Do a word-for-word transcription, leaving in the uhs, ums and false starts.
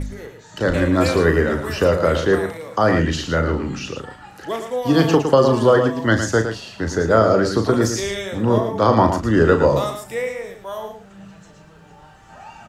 Kendilerinden sonra gelen kuşağa karşı hep aynı ilişkilerde bulunmuşlar. Yine çok fazla uzağa gitmezsek, mesela Aristoteles bunu daha mantıklı bir yere bağlı.